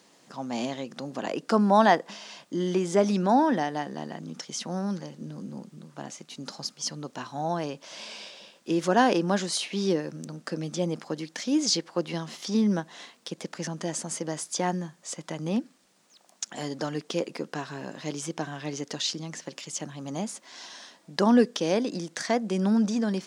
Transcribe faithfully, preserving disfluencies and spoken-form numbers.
grand-mère. Et donc voilà. Et comment la, les aliments, la, la, la, la nutrition, la, nos, nos, nos, voilà, c'est une transmission de nos parents. Et, et voilà. Et moi, je suis euh, donc comédienne et productrice. J'ai produit un film qui était présenté à Saint-Sébastien cette année, euh, dans lequel, que par, euh, réalisé par un réalisateur chilien qui s'appelle Christian Jiménez, dans lequel il traite des non-dits dans les